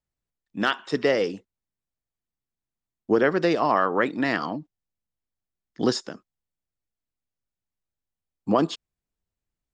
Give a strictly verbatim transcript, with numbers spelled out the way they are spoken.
not today, whatever they are right now, list them. Once